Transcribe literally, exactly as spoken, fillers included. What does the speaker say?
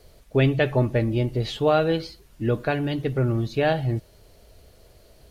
Cuenta con pendientes suaves, localmente pronunciadas en